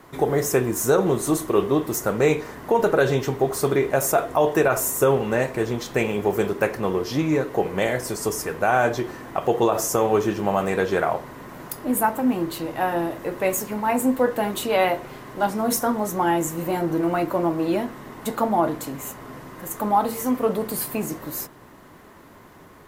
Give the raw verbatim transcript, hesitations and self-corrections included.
Comercializamos os produtos também. Conta pra gente um pouco sobre essa alteração, né, que a gente tem envolvendo tecnologia, comércio, sociedade, a população hoje de uma maneira geral. Exatamente. Uh, eu penso que o mais importante é nós não estamos mais vivendo numa economia de commodities. As commodities são produtos físicos.